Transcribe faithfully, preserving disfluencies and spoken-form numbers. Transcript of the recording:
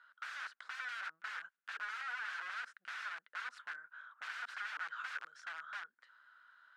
This is plain out of breath, but knowing I must guide elsewhere, or absolutely heartless on a hunt.